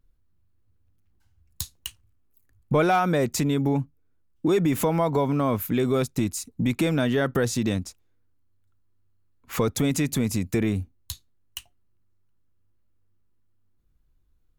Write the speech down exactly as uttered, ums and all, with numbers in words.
Bola Ahmed Tinubu, wey be former governor of Lagos State, became Nigeria president for twenty twenty-three.